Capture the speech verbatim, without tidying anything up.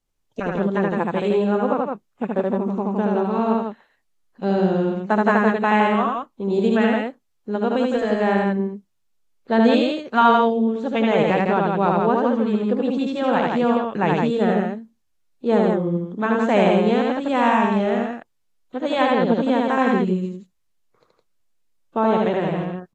ต่างคนต่างกลับไปเองแล้วก็แบบกลับไปพร้อมๆกันแล้วก็เออตามๆกันไปเนาะอย่างนี้ดีไหมแล้วก็ไปเจอกันตอนนี้เราจะไปไหนกันก่อนดีกว่าเพราะว่าชลบุรีก็มีที่เที่ยวหลายเที่ยวหลายที่นะอย่างบางแสนเนี้ยพัทยาเนี้ยพัทยาเหนือพัทยาใต้หรือปออยากไปไหนอะ